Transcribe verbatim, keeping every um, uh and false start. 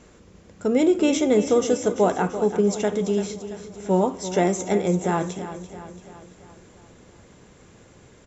Communication and social support are coping strategies for stress and anxiety.